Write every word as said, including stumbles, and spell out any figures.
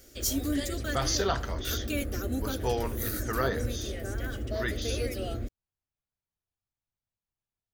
Vasilakos was born in Piraeus, Greece.